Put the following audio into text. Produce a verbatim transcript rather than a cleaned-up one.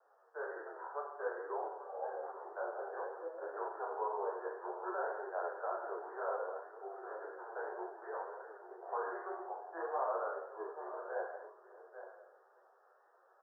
짜리에서 다섯 짜리로 준다면요. 여기 한 번으로 이제 좀 혼란이 되지 않을까. 우리가 목표는 이제 상당히 높고요. 권리금 법제화라는 게 있는데